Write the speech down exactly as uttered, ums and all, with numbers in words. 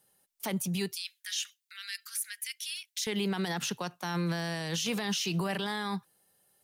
Fenty Beauty. Też mamy kosmetyki, czyli mamy na przykład tam Givenchy, Guerlain,